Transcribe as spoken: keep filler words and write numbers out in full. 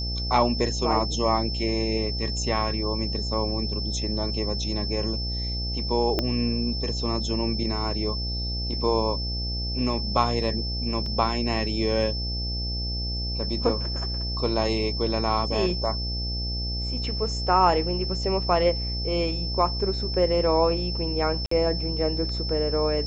ha un Vai. personaggio anche terziario, mentre stavamo introducendo anche Vagina Girl, tipo un personaggio non binario, tipo no binary, no binary, eh, capito? Con la E, quella là Sì, aperta. sì, ci può stare, quindi possiamo fare eh, i quattro supereroi, quindi anche aggiungendo il supereroe